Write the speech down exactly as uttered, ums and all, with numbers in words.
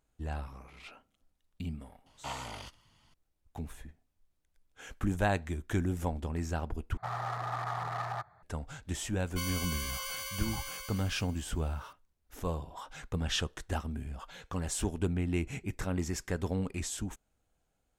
large, immense, confus, plus vague que le vent dans les arbres tout, de suaves murmures, doux comme un chant du soir, fort comme un choc d'armure, quand la sourde mêlée étreint les escadrons et souffle